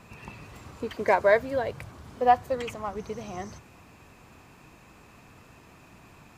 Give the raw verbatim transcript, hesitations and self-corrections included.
You can grab wherever you like, but that's the reason why we do the hand.